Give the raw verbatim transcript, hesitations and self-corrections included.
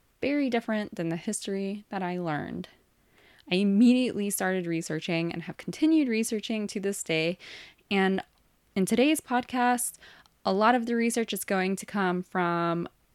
very different than the history that I learned. I immediately started researching and have continued researching to this day. And in today's podcast, a lot of the research is going to come from